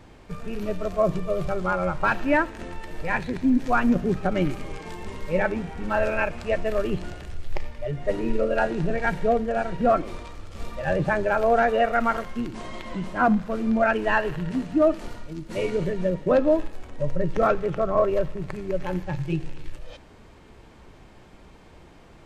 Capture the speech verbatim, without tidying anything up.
El firme propósito de salvar a la patria, que hace cinco años justamente era víctima de la anarquía terrorista, del peligro de la disgregación de las regiones, de la desangradora guerra marroquí y campo de inmoralidades y vicios, entre ellos el del juego, que ofreció al deshonor y al suicidio tantas víctimas.